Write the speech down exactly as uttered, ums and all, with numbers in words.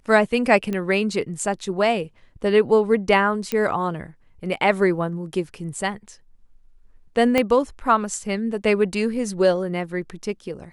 For I think I can arrange it in such a way that it will redound to your honor, and everyone will give consent." Then they both promised him that they would do his will in every particular.